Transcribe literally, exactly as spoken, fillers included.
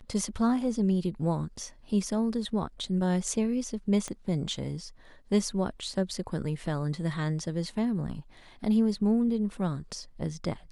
To supply his immediate wants, he sold his watch, and by a series of misadventures, this watch subsequently fell into the hands of his family, and he was mourned in France as dead.